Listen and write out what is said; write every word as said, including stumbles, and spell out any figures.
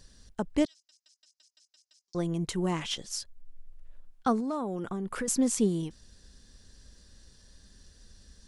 a bit falling into ashes. Alone on Christmas Eve.